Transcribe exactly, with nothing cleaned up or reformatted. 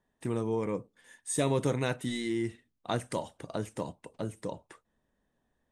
Ottimo lavoro. Siamo tornati al top, al top, al top.